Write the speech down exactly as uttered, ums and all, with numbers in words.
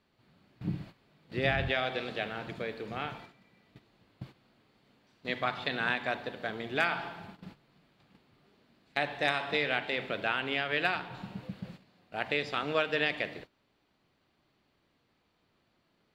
ජයාජාවදන ජනාධිපතිතුමා මේ පක්ෂ නායකත්වයට පැමිණලා හැත්තෑ හතේ රටේ ප්‍රධානියා වෙලා රටේ සංවර්ධනයක් ඇති